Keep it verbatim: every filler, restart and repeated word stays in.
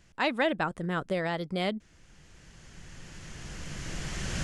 I've read about them out there, added Ned.